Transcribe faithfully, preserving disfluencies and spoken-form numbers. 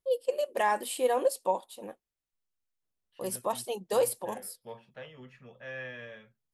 equilibrado, tirando o esporte, né? O China esporte tem tem dois pontos. É, o Sport tá em último. É,